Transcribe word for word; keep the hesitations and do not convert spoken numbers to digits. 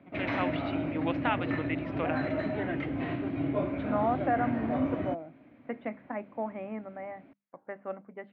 Exaustivo. Eu gostava de bateria estourada. Nossa, era muito bom. Você tinha que sair correndo, né? A pessoa não podia te